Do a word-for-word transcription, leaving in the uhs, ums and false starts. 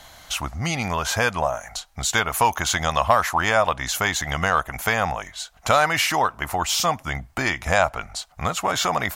with meaningless headlines instead of focusing on the harsh realities facing American families. Time is short before something big happens, and that's why so many